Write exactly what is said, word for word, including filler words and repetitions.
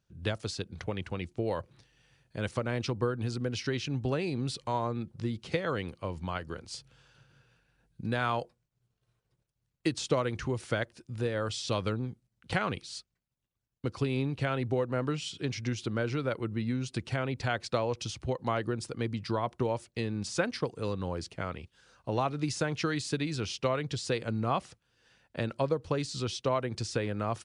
deficit in twenty twenty-four, and a financial burden his administration blames on the caring of migrants. Now, it's starting to affect their southern counties. McLean County board members introduced a measure that would be used to county tax dollars to support migrants that may be dropped off in central Illinois County. A lot of these sanctuary cities are starting to say enough, and other places are starting to say enough